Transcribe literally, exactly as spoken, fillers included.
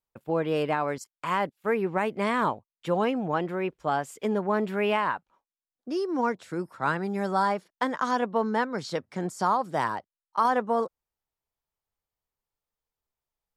forty-eight hours ad-free right now. Join Wondery Plus in the Wondery app. Need more true crime in your life? An Audible membership can solve that. Audible